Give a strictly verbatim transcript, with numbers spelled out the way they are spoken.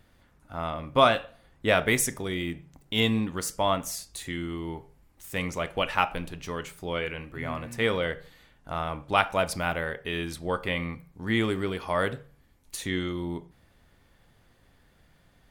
Um, but yeah, basically in response to things like what happened to George Floyd and Breonna mm-hmm. Taylor, um, Black Lives Matter is working really, really hard to